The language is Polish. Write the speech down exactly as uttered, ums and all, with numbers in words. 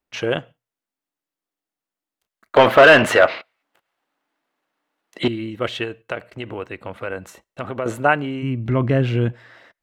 Czy konferencja. I właśnie tak nie było tej konferencji. Tam chyba znani blogerzy